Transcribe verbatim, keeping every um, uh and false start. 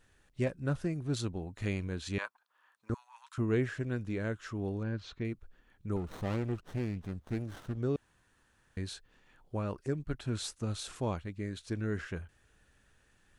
Yet nothing visible came as yet, no alteration in the actual landscape, no sign of change in things familiar, while impetus thus fought against inertia.